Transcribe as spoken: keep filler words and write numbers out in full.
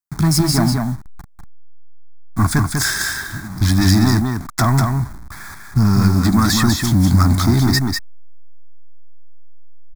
Précision. En fait, en fait j'ai désigné tant euh, une dimension qui manquait, mais